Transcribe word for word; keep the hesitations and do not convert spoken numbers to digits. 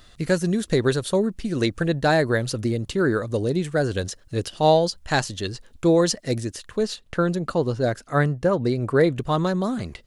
because the newspapers have so repeatedly printed diagrams of the interior of the lady's residence that its halls, passages, doors, exits, twists, turns, and cul-de-sacs are indelibly engraved upon my mind.